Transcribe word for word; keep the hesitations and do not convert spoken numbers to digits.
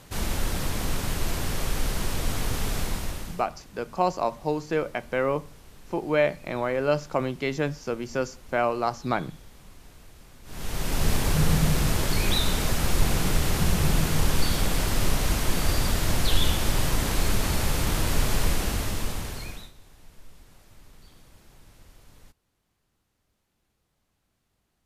But the cost of wholesale apparel, footwear and wireless communication services fell last month.